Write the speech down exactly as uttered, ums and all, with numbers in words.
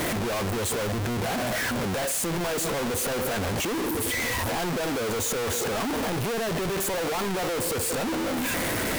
the obvious way to do that. But that sigma is called the self-energy. And then there's a source term. And here I did it for a one-level system.